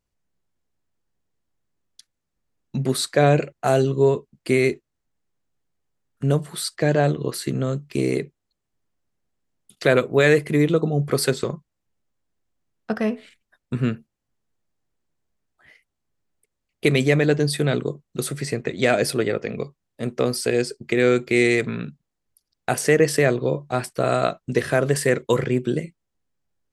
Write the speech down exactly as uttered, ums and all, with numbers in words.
Buscar algo que, no buscar algo, sino que, claro, voy a describirlo como un proceso. Ok. Ujú. Que me llame la atención algo, lo suficiente. Ya, eso lo ya lo tengo. Entonces, creo que mm, hacer ese algo hasta dejar de ser horrible